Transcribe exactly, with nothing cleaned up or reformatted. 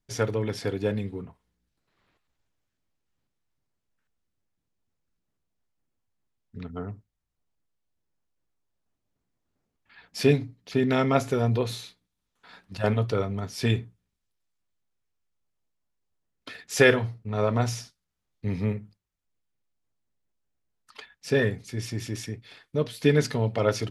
Ser doble cero, ya ninguno. Ajá. Sí, sí, nada más te dan dos. Ya no te dan más. Sí, cero, nada más. Ujú. Sí, sí, sí, sí, sí. No, pues tienes como para